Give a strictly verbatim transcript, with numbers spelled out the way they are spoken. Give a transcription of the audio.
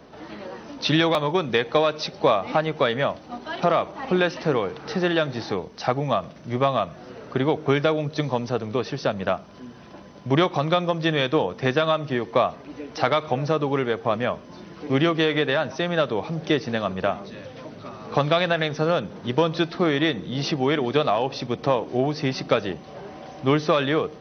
진료 과목은 내과와 치과, 한의과이며 혈압, 콜레스테롤, 체질량 지수, 자궁암, 유방암, 그리고 골다공증 검사 등도 실시합니다. 무료 건강검진 외에도 대장암 교육과 자가 검사 도구를 배포하며 의료계획에 대한 세미나도 함께 진행합니다. 건강의 날 행사는 이번 주 토요일인 이십오일 오전 아홉 시부터 오후 세 시까지 놀스 할리우드